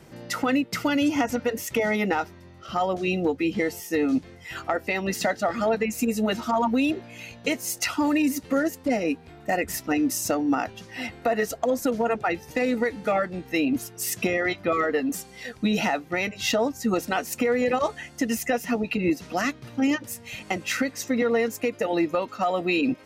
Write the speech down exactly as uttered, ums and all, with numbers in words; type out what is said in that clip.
twenty twenty hasn't been scary enough. Halloween will be here soon. Our family starts our holiday season with Halloween. It's Tony's birthday. That explains so much. But it's also one of my favorite garden themes, scary gardens. We have Randy Schultz, who is not scary at all, to discuss how we can use black plants and tricks for your landscape that will evoke Halloween.